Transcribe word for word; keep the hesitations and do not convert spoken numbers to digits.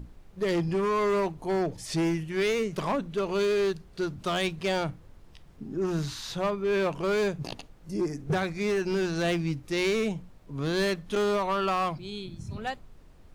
Des nouveaux locaux situés trente rue de Tréquin. Nous sommes heureux d'accueillir nos invités. Vous êtes toujours là? Oui, ils sont là.